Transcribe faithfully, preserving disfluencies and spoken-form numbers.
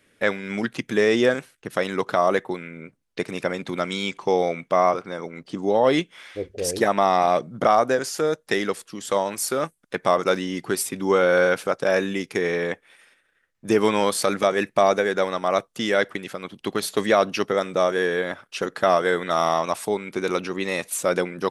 È un multiplayer che fai in locale con tecnicamente un amico, un partner, un chi vuoi, che si Ok. chiama Brothers, Tale of Two Sons, e parla di questi due fratelli che devono salvare il padre da una malattia e quindi fanno tutto questo viaggio per andare a cercare una, una fonte della giovinezza ed è un gioco